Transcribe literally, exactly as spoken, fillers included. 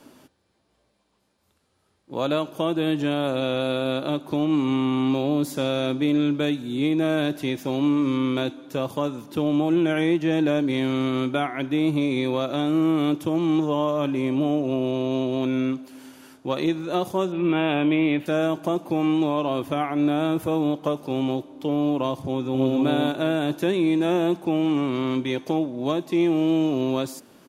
ولقد جاءكم موسى بالبينات ثم اتخذتم العجل من بعده وأنتم ظالمون وإذ أخذنا ميثاقكم ورفعنا فوقكم الطور خذوا ما آتيناكم بقوة واستقيموا